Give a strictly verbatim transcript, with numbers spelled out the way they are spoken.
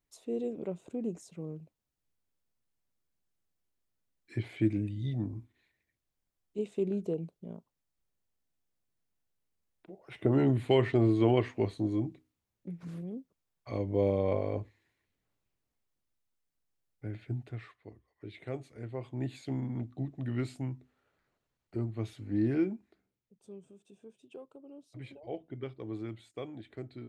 Ferien oder Frühlingsrollen? Ephelin. Epheliden, ja. Boah, ich kann mir irgendwie vorstellen, dass es Sommersprossen sind. Mhm. Aber bei Wintersport. Aber ich kann es einfach nicht so mit gutem Gewissen irgendwas wählen. So einen fünfzig fünfzig Joker benutzt du Habe ich vielleicht? auch gedacht, aber selbst dann, ich könnte